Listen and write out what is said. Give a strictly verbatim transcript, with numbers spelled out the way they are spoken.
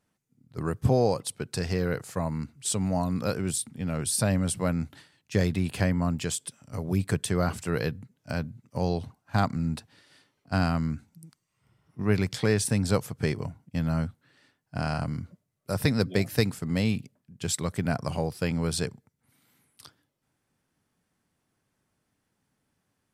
the reports, but to hear it from someone, it was, you know, same as when J D came on just a week or two after it had, had all happened. Um, really clears things up for people, you know. Um, I think the yeah. big thing for me, just looking at the whole thing, was it